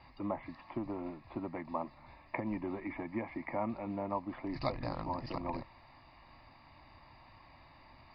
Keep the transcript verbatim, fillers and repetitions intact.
The message to the to the big man. Can you do it? He said yes, he can, and then obviously he's taking his life.